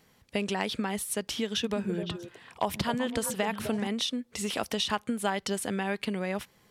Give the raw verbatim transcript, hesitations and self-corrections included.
wenngleich meist satirisch überhöht. Oft handelt das Werk von Menschen, die sich auf der Schattenseite des American Way of